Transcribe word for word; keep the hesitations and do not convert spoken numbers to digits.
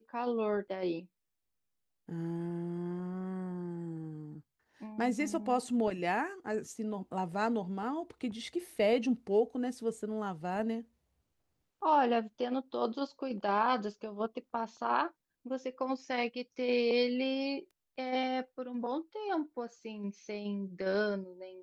calor daí. Ah. Mas esse eu Uhum. posso molhar, assim, no- lavar normal? Porque diz que fede um pouco, né? Se você não lavar, né? Olha, tendo todos os cuidados que eu vou te passar, você consegue ter ele é, por um bom tempo, assim, sem dano, nem